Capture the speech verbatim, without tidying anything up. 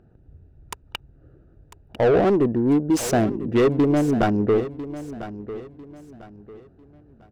Ɔwɔ ndodoeɛ bi sɛn dua bi ne mban do.